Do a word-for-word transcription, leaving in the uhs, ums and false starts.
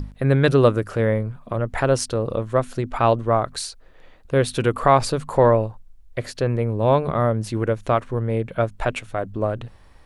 In the middle of the clearing, on a pedestal of roughly piled rocks, there stood a cross of coral, extending long arms you would have thought were made of petrified blood.